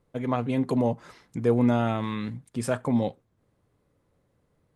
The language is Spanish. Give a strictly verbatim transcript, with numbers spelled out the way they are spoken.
que más bien como de una, mm, quizás como